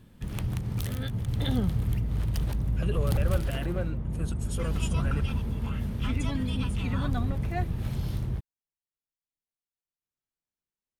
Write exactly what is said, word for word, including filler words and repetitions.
هو تقريبا تقريبا في في سرعه الصوت غالبا. 기름은 기름은 넉넉해?